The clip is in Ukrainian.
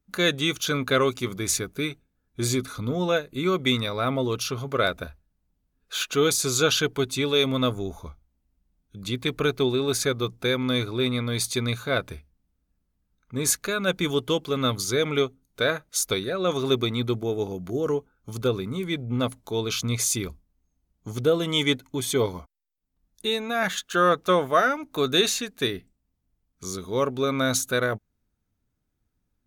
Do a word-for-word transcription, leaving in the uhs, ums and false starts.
Маленька дівчинка років десяти зітхнула і обійняла молодшого брата. Щось зашепотіло йому на вухо. Діти притулилися до темної глиняної стіни хати. Низька, напівутоплена в землю, та стояла в глибині дубового бору, вдалині від навколишніх сіл. Вдалині від усього. «І нащо то вам кудись іти?» Згорблена стара